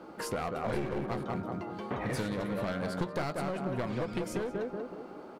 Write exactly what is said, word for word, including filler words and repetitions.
Pixel ab. Hätte dir nicht aufgefallen ist. Guck, da hat zum Beispiel, wir haben nur Pixel.